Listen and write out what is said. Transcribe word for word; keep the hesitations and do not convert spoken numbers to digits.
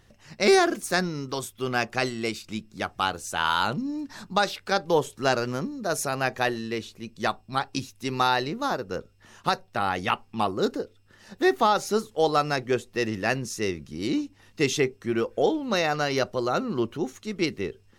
Eğer sen dostuna kalleşlik yaparsan, başka dostlarının da sana kalleşlik yapma ihtimali vardır. Hatta yapmalıdır. Vefasız olana gösterilen sevgi, teşekkürü olmayana yapılan lütuf gibidir.